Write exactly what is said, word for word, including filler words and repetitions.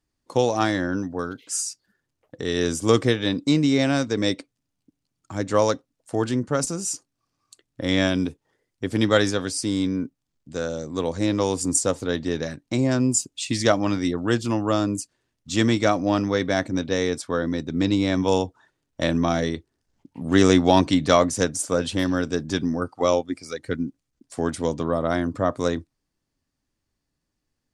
Coal Iron Works is located in Indiana. They make hydraulic forging presses. And if anybody's ever seen the little handles and stuff that I did at Ann's, she's got one of the original runs. Jimmy got one way back in the day. It's where I made the mini anvil and my really wonky dog's head sledgehammer that didn't work well because I couldn't forge weld the wrought iron properly.